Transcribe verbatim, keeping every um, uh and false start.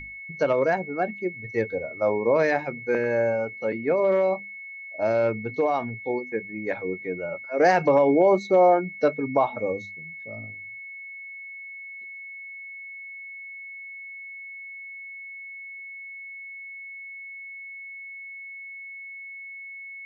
انت لو رايح بمركب بتغرق، لو رايح بطيارة آه، بتقع من قوة الريح وكده، رايح بغواصة انت في البحر اصلا ف...